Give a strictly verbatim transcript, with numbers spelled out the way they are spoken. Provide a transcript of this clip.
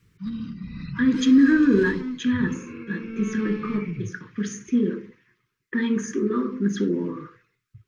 I generally like jazz, but this record is oversteered. Thanks, lot, Mister Ward.